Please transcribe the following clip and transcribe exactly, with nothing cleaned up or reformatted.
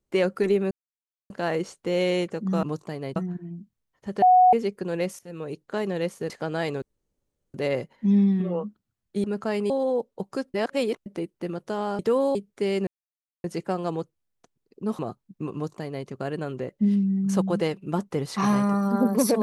て送り迎えしてとかもったいない。例えばミュージックのレッスンもいっかいのレッスンしかないので、うん、もういい迎えに送ってって言ってまた移動行っての時間がもの、まあ、もったいないというかあれなんで、うん、そこで待ってるしかないと。